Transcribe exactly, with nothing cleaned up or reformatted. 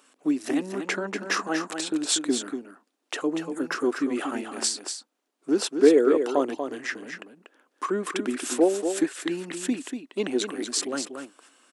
We then returned in triumph to the schooner, towing our trophy behind us. This bear, upon measurement, proved to be full fifteen feet in his greatest length.